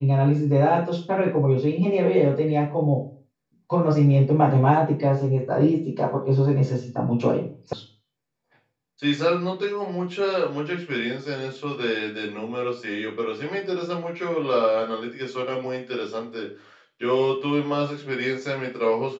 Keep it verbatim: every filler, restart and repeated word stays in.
en análisis de datos. Claro, y como yo soy ingeniero, ya yo tenía como conocimiento en matemáticas, en estadística, porque eso se necesita mucho ahí. Sí, sabes, no tengo mucha, mucha experiencia en eso de, de números y ello, pero sí me interesa mucho la analítica, suena muy interesante. Yo tuve más experiencia en mi trabajo